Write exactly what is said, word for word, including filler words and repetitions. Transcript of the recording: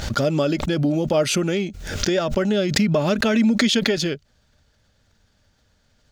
મકાન માલિકને બૂમો પાડશો નહીં. તે આપણને અહીંથી બહાર કાઢી મૂકી શકે છે.